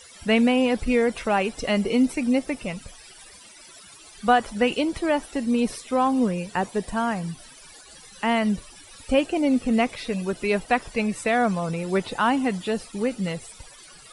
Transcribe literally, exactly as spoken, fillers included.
They may appear trite and insignificant, but they interested me strongly at the time, and, taken in connection with the affecting ceremony which I had just witnessed,